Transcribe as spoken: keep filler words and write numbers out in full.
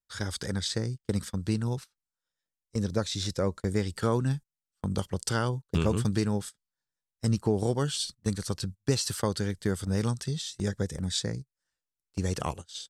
fotograaf van het N R C, ken ik van het Binnenhof. In de redactie zit ook uh, Werry Kronen van Dagblad Trouw, ken mm-hmm. ik ook van het Binnenhof. En Nicole Robbers, ik denk dat dat de beste fotoredacteur van Nederland is. Die werkt bij het N R C. Die weet alles.